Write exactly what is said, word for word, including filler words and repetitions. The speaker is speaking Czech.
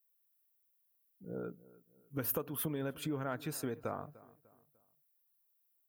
ve statusu nejlepšího hráče světa.